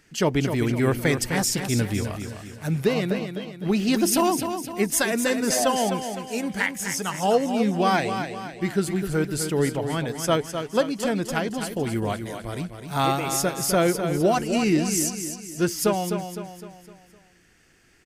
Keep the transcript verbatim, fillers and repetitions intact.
job interviewing. You're a fantastic interviewer. And then we hear the song. It's and then the song impacts us in a whole new way because we've heard the story behind it. So let me turn the tables for you right now, buddy. Uh, so, so what is the song